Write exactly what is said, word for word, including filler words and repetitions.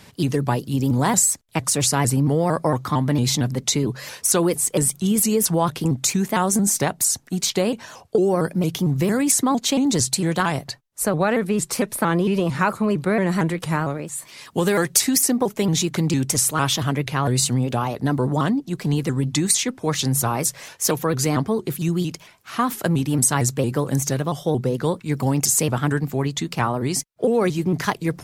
either by eating less, exercising more, or a combination of the two. So it's as easy as walking two thousand steps each day or making very small changes to your diet. So what are these tips on eating? How can we burn one hundred calories? Well, there are two simple things you can do to slash one hundred calories from your diet. Number one, you can either reduce your portion size. So, for example, if you eat half a medium-sized bagel instead of a whole bagel, you're going to save one hundred forty-two calories. Or you can cut your